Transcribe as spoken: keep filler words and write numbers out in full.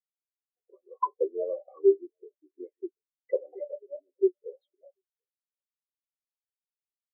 cuando acompañaba a Augusto en sus viajes cada día caminando junto a su lado.